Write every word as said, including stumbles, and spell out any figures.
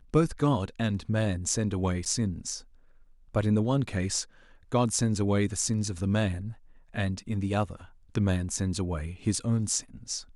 Both God and man send away sins, but in the one case, God sends away the sins of the man, and in the other, the man sends away his own sins.